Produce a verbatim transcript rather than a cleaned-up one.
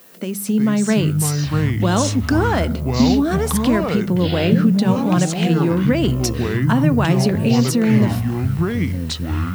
They see they my rates. See my rates. Well, good. Well, you want to scare good. people away who don't want to pay your rate. Otherwise, you're answering the... Your rate.